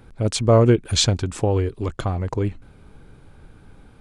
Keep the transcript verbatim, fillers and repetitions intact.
That's about it, assented Folliot laconically.